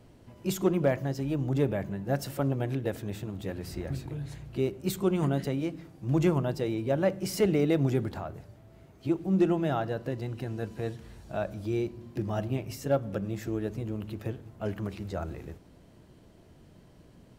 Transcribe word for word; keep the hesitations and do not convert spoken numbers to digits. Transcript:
इसको नहीं बैठना चाहिए, मुझे बैठना चाहिए। That's a fundamental definition of jealousy actually, कि इसको नहीं होना चाहिए, मुझे होना चाहिए, या अल्लाह इससे ले ले मुझे बिठा दे। ये उन दिलों में आ जाता है जिनके अंदर फिर आ, ये बीमारियां इस तरह बननी शुरू हो जाती हैं जो उनकी फिर अल्टीमेटली जान ले लेती हैं।